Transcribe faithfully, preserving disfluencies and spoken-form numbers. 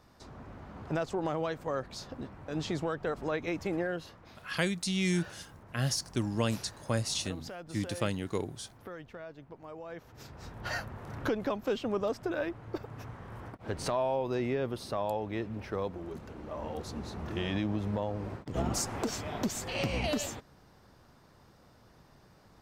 And that's where my wife works, and she's worked there for like eighteen years. How do you ask the right question to, to define your goals? It's very tragic, but my wife couldn't come fishing with us today. That's all they ever saw, get in trouble with the law since the day he was born.